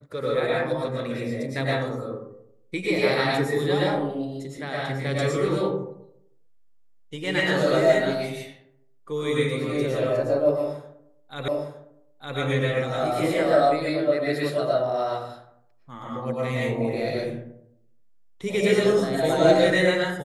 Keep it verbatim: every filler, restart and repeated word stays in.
करो यार, बहुत बनी है, चिंता मत करो। ठीक है, आराम से सो जाओ, चिंता चिंता छोड़ दो। ठीक है ना? कोई नहीं, चलो चलो। अभी अभी मैं बैठा, ठीक है, अब भी मैं भी सोता था। हाँ, बहुत टाइम हो गया है। ठीक है, चलो फोन कर देना।